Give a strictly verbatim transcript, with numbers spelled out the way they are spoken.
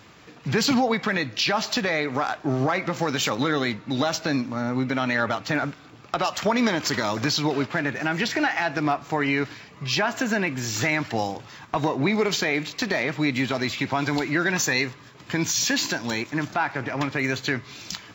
This is what we printed just today, right, right before the show. Literally less than, uh, we've been on air about ten, about twenty minutes ago. This is what we printed. And I'm just going to add them up for you just as an example of what we would have saved today if we had used all these coupons and what you're going to save consistently. And in fact, I want to tell you this too.